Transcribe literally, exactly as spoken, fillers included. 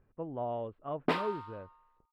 the laws of Moses.